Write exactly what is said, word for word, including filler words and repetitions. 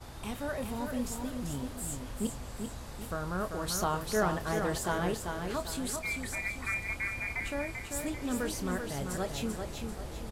Ever-evolving sleep needs. Firmer or softer on either side helps you sleep. Sleep Number smart beds let you